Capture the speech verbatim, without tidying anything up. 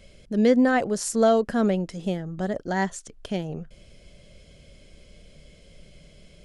The midnight was slow coming to him, but at last it came.